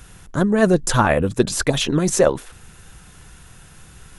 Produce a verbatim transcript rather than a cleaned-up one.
I'm rather tired of the discussion myself.